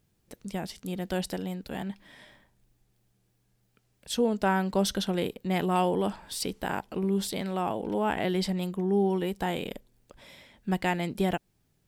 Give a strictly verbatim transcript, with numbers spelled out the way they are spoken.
ja sit niiden toisten lintujen suuntaan, koska se oli, ne laulo sitä Lucyn laulua, eli se niinku luuli, tai mäkään en tiedä,